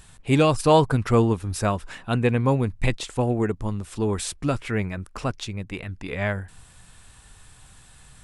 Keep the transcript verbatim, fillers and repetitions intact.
He lost all control of himself and in a moment pitched forward upon the floor, spluttering and clutching at the empty air.